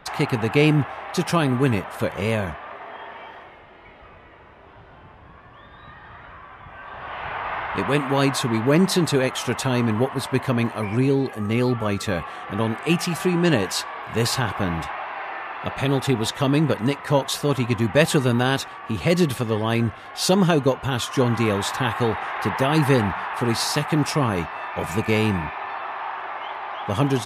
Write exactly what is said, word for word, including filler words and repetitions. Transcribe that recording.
kick of the game to try and win it for Ayr. It went wide, so we went into extra time in what was becoming a real nail-biter, and on eighty-three minutes, this happened. A penalty was coming, but Nick Cox thought he could do better than that. He headed for the line, somehow got past John Dale's tackle to dive in for his second try of the game. The Hundreds